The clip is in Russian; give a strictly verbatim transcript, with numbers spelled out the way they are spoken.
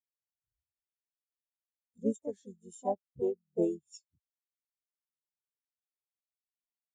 триста шестьдесят пять дейз